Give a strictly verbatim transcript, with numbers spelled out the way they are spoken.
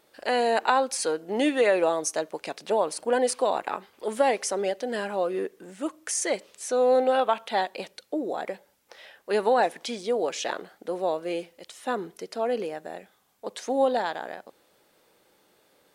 Eh, alltså, nu är jag ju då anställd på Katedralskolan i Skara. Och verksamheten här har ju vuxit. Så nu har jag varit här ett år. Och jag var här för tio år sedan. Då var vi ett femtiotal elever och två lärare.